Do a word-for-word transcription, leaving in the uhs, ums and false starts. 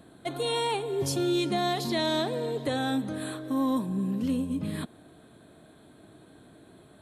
点起的圣灯红里